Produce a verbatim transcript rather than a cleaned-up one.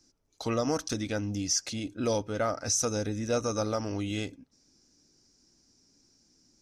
Con la morte di Kandinskij l'opera è stata ereditata dalla moglie.